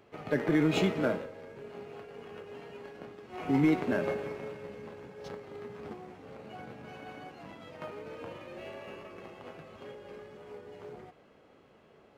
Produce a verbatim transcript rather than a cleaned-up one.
Так приручить надо. Уметь надо.